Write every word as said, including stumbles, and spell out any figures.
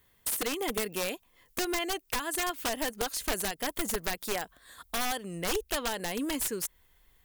سری نگر گئے تو میں نے تازہ فرحت بخش فضا کا تجربہ کیا اور نئی توانائی محسوس کی۔